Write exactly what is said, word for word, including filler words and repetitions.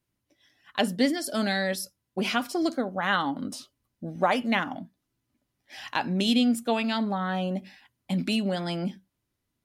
As business owners, we have to look around right now at meetings going online and be willing